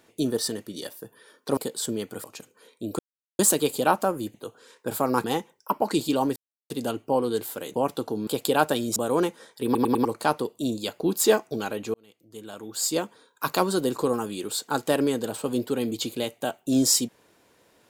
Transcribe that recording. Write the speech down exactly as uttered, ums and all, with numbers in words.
in versione P D F. Trovo anche sui miei profili social. In questa chiacchierata vi invito per fare una me a pochi chilometri dal polo del freddo. Porto con chiacchierata in Barone, rimane bloccato in Yakutsk, una regione della Russia, a causa del coronavirus, al termine della sua avventura in bicicletta in Siberia.